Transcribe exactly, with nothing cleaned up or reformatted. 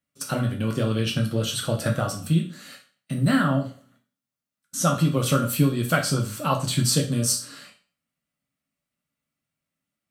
I don't even know what the elevation is, but let's just call it ten thousand feet. And now some people are starting to feel the effects of altitude sickness.